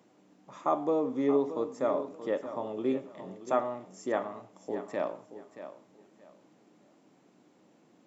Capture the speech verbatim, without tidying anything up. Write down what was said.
Harbour Ville Hotel, Keat Hong Link and Chang Ziang Hotel.